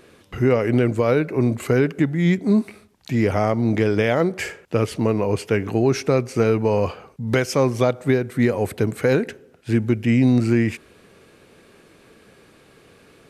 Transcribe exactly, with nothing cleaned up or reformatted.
Ja, in den Wald- und Feldgebieten. Die haben gelernt, dass man aus der Großstadt selber besser satt wird wie auf dem Feld. Sie bedienen sich